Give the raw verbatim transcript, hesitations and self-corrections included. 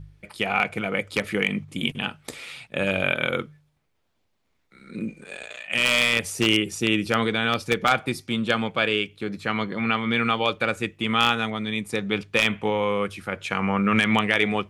vecchia, che la vecchia Fiorentina. Eh, eh sì, sì, diciamo che dalle nostre parti spingiamo parecchio, diciamo che una, almeno una volta alla settimana, quando inizia il bel tempo, ci facciamo, non è magari molto